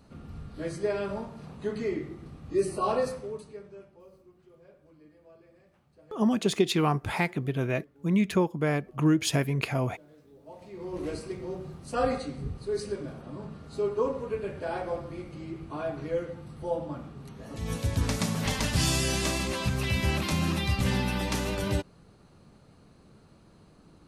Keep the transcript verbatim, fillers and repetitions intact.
मैं इसलिए आया हूँ क्योंकि ये सारे स्पोर्ट्स के अंदर पर्ल्स ग्रुप जो है वो लेने वाले हैं. I might just get you to unpack a bit of that. When you talk about groups having co hockey हो, wrestling हो, सारी चीजें. So इसलिए मैं आया हूँ. So don't put it a tag on me कि I am here for money.